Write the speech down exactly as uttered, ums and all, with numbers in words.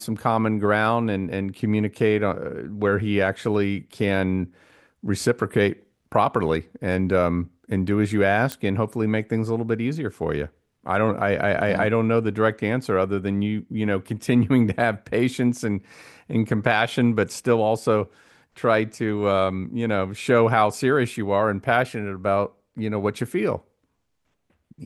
some common ground and, and communicate uh, where he actually can reciprocate properly and um, and do as you ask and hopefully make things a little bit easier for you. I don't I I, I don't know the direct answer other than you you know continuing to have patience and and compassion, but still also try to um, you know show how serious you are and passionate about you know what you feel.